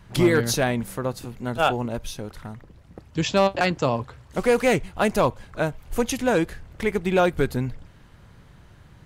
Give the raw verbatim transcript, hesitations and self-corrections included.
geared zijn voordat we naar de ja. volgende episode gaan. Doe snel eindtalk. Oké, okay, oké, okay, eindtalk. Uh, vond je het leuk? Klik op die like button.